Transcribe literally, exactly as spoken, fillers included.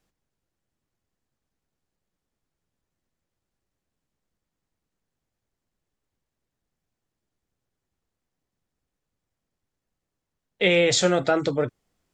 Eh, eso no tanto,